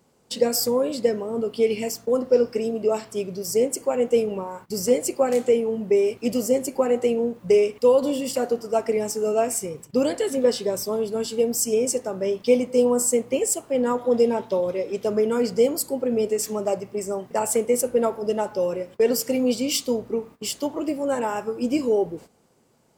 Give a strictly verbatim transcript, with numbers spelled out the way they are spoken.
Investigações demandam que ele responda pelo crime do artigo duzentos e quarenta e um A, duzentos e quarenta e um B e duzentos e quarenta e um D, todos do Estatuto da Criança e do Adolescente. Durante as investigações, nós tivemos ciência também que ele tem uma sentença penal condenatória e também nós demos cumprimento a esse mandado de prisão da sentença penal condenatória pelos crimes de estupro, estupro de vulnerável e de roubo.